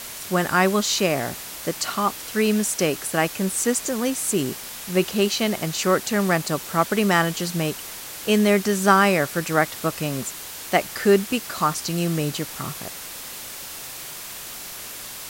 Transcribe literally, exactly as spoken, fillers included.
when I will share the top three mistakes that I consistently see vacation and short-term rental property managers make in their desire for direct bookings that could be costing you major profit.